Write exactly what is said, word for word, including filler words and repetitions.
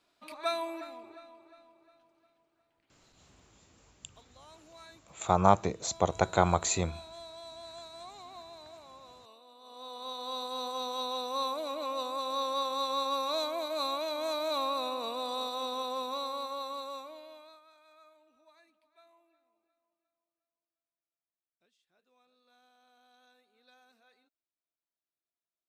Фанаты Спартака Максим.